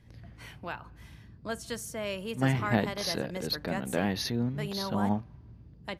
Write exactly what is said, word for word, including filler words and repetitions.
Well, let's just say he's My as hard-headed as a Mister Gutsy. Die soon, but you know so... what? I